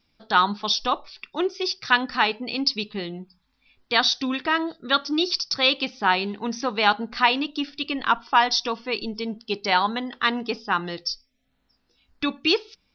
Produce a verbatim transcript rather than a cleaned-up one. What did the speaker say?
Darm verstopft und sich Krankheiten entwickeln. Der Stuhlgang wird nicht träge sein und so werden keine giftigen Abfallstoffe in den Gedärmen angesammelt. Du bist